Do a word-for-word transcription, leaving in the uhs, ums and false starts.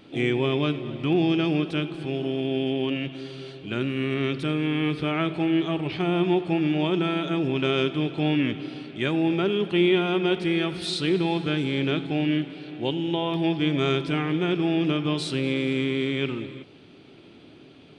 وودوا لو تكفرون لن تنفعكم أرحامكم ولا أولادكم يوم القيامة يفصل بينكم والله بما تعملون بصير.